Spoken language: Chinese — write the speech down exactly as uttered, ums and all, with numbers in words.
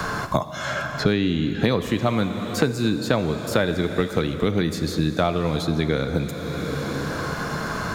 啊，所以很有趣。他们甚至像我在的这个 Berkeley，Berkeley 其实大家都认为是这个很